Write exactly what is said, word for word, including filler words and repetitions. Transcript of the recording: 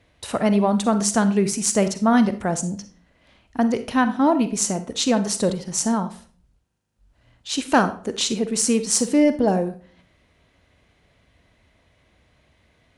for anyone to understand Lucy's state of mind at present, and it can hardly be said that she understood it herself. She felt that she had received a severe blow,